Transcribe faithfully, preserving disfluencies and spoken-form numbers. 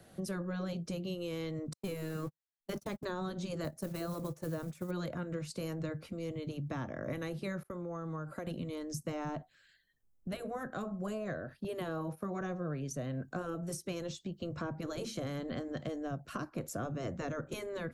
are really digging into the technology that's available to them to really understand their community better. And I hear from more and more credit unions that they weren't aware, you know, for whatever reason, of the Spanish-speaking population and the, and the pockets of it that are in their